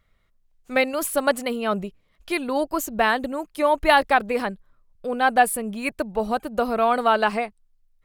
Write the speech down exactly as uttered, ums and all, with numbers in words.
ਮੈਨੂੰ ਸਮਝ ਨਹੀਂ ਆਉਂਦੀ ਕੀ ਲੋਕ ਉਸ ਬੈਂਡ ਨੂੰ ਕਿਉਂ ਪਿਆਰ ਕਰਦੇ ਹਨ। ਉਨ੍ਹਾਂ ਦਾ ਸੰਗੀਤ ਬਹੁਤ ਦੁਹਰਾਉਣ ਵਾਲਾ ਹੈ।